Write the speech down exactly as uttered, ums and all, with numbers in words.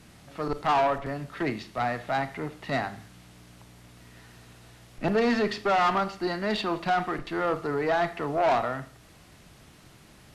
for the power to increase by a factor of ten. In these experiments, the initial temperature of the reactor water